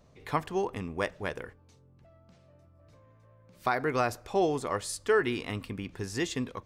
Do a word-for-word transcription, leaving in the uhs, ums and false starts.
comfortable in wet weather. Fiberglass poles are sturdy and can be positioned